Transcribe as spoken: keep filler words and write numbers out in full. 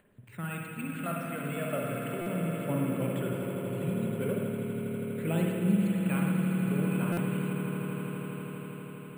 Zeit inflationärer Betonung von Gottes Liebe vielleicht nicht ganz so leicht.